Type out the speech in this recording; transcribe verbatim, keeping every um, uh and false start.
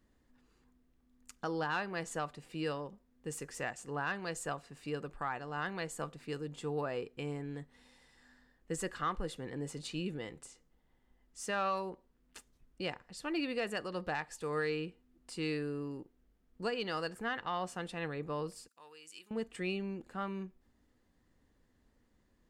allowing myself to feel the success, allowing myself to feel the pride, allowing myself to feel the joy in this accomplishment and this achievement. So yeah, I just want to give you guys that little backstory to let you know that it's not all sunshine and rainbows always. Even with dream come